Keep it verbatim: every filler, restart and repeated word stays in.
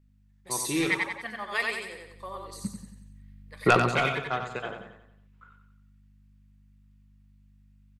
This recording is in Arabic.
بس خطير. سمعت انه غالي خالص. لا، ما دخلت. سألتش عن السعر.